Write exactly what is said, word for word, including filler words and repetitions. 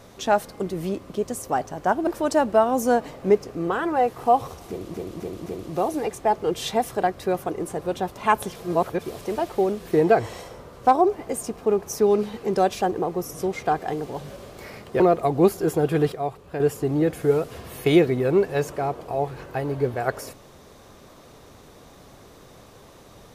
und wie geht es weiter? Darüber Frankfurter Börse mit Manuel Koch, dem, dem, dem, dem Börsenexperten und Chefredakteur von Inside Wirtschaft. Herzlich willkommen auf dem Balkon. Vielen Dank. Warum ist die Produktion in Deutschland im August so stark eingebrochen? Der Monat August ist natürlich auch prädestiniert für Ferien. Es gab auch einige Werks